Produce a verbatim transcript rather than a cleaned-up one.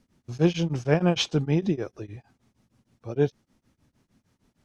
The vision vanished immediately, but it